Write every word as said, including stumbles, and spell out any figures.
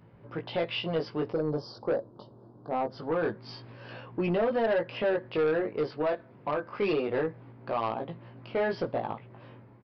Protection is within the script, God's words. We know that our character is what our Creator, God, cares about.